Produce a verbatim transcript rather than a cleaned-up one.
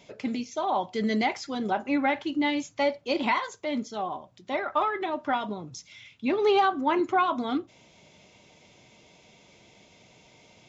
can be solved. In the next one, let me recognize that it has been solved. There are no problems. You only have one problem.